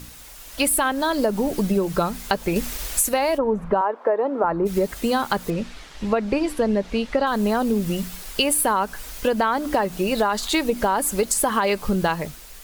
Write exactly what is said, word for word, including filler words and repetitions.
ਕਿਸਾਨਾਂ, ਲਘੂ ਉਦਯੋਗਾਂ ਅਤੇ ਸਵੈ ਰੋਜ਼ਗਾਰ ਕਰਨ ਵਾਲੇ ਵਿਅਕਤੀਆਂ ਅਤੇ ਵੱਡੇ ਸਨਅਤੀ ਘਰਾਣਿਆਂ ਨੂੰ ਵੀ ਇਹ ਸਾਖ ਪ੍ਰਦਾਨ ਕਰਕੇ ਰਾਸ਼ਟਰੀ ਵਿਕਾਸ ਵਿੱਚ ਸਹਾਇਕ ਹੁੰਦਾ ਹੈ।